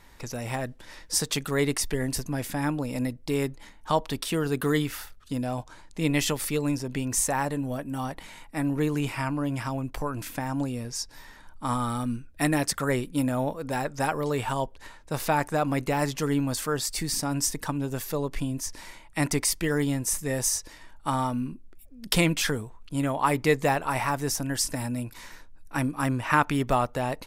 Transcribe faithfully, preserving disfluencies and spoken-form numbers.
because I had such a great experience with my family, and it did help to cure the grief, you know, the initial feelings of being sad and whatnot, and really hammering how important family is. Um, and that's great, you know, that, that really helped. The fact that my dad's dream was for his two sons to come to the Philippines and to experience this, um, came true. You know, I did that. I have this understanding. I'm, I'm happy about that.